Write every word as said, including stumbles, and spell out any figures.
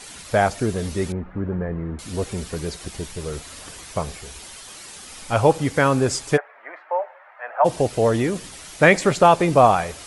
faster than digging through the menus looking for this particular function. I hope you found this tip useful and helpful for you. Thanks for stopping by.